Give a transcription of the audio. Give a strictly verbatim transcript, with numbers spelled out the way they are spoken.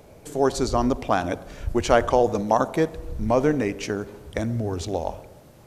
forces on the planet, which I call the market, Mother Nature, and Moore's Law.